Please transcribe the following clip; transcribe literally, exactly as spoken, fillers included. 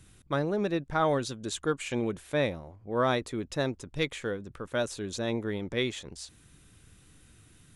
My limited powers of description would fail were I to attempt a picture of the professor's angry impatience.